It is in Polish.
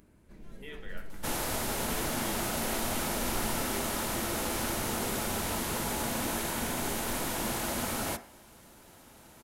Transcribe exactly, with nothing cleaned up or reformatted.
Nie brak.